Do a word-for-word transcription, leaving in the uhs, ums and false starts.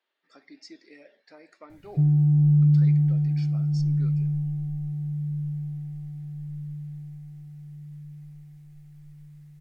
praktiziert er Taekwondo und trägt dort den schwarzen Gürtel.